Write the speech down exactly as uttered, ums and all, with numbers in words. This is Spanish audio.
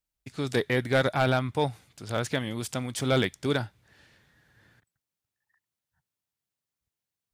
De Edgar Allan Poe. Tú sabes que a mí me gusta mucho la lectura.